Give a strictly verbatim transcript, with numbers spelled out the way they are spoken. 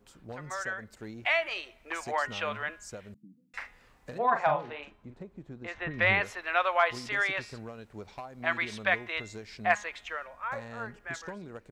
to murder any newborn children, more healthy, is advanced in an otherwise serious and respected Essex Journal. I urge members